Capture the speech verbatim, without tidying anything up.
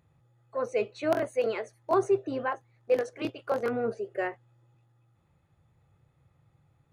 Cosechó reseñas positivas de los críticos de música.